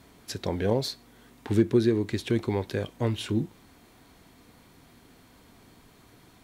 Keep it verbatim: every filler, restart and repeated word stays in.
cette ambiance. Vous pouvez poser vos questions et commentaires en dessous.